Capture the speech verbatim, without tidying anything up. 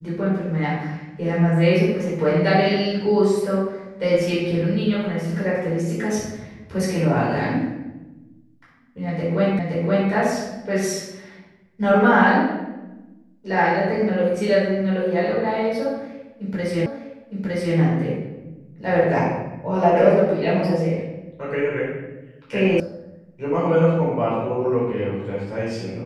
tipo de enfermedad. Y además de eso, pues se pueden dar el gusto de decir, quiero un niño con estas características, pues que lo hagan. Al final de cuentas, de cuentas, pues normal, la, la tecnología, si la tecnología logra eso, impresionante, impresionante, la verdad. Ojalá todos lo pudiéramos hacer. Ok, ok. Que Yo más o menos comparto lo que usted está diciendo.